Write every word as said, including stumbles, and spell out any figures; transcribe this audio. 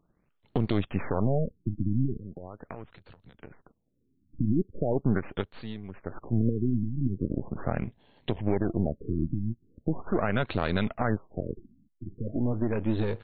und durch die Sonne in Linde im Berg ausgetrocknet ist. Die Lebzeiten des Ötzi muss das Klima wie gewesen sein, doch wurde immer kälter bis zu einer kleinen Eiszeit. Ich habe immer wieder diese